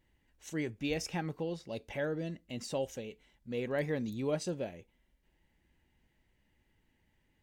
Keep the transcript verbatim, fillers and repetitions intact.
free of B S chemicals like paraben and sulfate, made right here in the U S of A.